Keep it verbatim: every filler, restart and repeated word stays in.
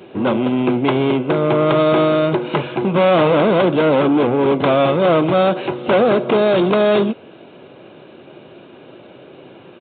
నమ్మినా వారముగామ సకల